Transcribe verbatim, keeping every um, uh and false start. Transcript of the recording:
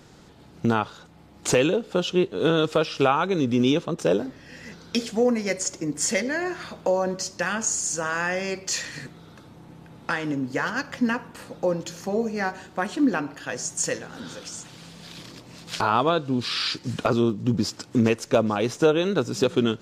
nach Celle äh, verschlagen, in die Nähe von Celle? Ich wohne jetzt in Celle und das seit einem Jahr knapp und vorher war ich im Landkreis Celle ansässig. Aber du, also du bist Metzgermeisterin, das ist ja für eine